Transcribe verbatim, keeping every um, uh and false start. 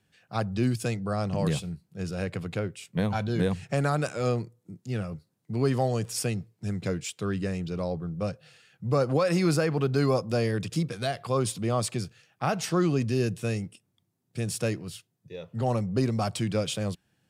I do think Brian Harsin yeah. is a heck of a coach. Yeah. I do. Yeah. And I, um, you know, we've only seen him coach three games at Auburn, but, but what he was able to do up there to keep it that close, to be honest, because I truly did think Penn State was yeah. going to beat them by two touchdowns.